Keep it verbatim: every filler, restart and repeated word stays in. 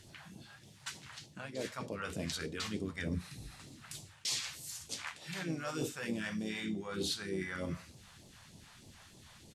I got a couple other things I did. Let me go get them. And another thing I made was a um,